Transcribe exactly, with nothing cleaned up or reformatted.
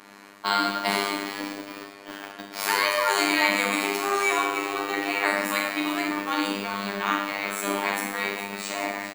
Um, and, and that's a really good idea. We can totally help people with their care, because like people think we're funny even when they're not gay, so that's a great thing to share.